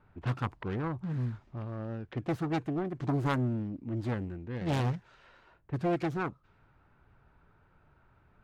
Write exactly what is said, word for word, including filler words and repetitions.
안타깝고요. 음. 어, 그때 소개했던 건 이제 부동산 문제였는데 네. 대통령께서